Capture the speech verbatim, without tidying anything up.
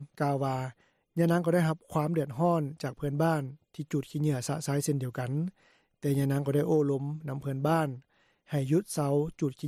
กล่าวว่ายะนางก็ได้รับความเดือดร้อนจากเพื่อนบ้านที่จุดขี้เหยื่อสะสายเช่นเดียวกันแต่ยะนางก็ได้โอ้ลมนําเพื่อนบ้านให้หยุดเซาจุดขี้